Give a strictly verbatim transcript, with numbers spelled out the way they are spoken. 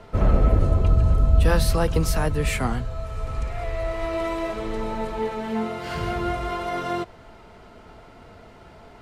Just like inside their shrine.